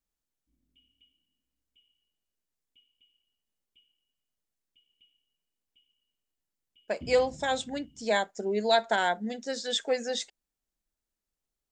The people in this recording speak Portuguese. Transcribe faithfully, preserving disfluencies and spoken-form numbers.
Ele faz muito teatro e lá está. Muitas das coisas que